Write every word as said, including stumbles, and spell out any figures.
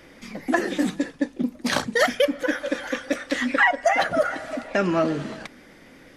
Emang